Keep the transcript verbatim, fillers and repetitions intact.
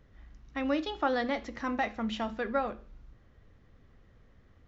I'm waiting for Lanette to come back from Shelford Road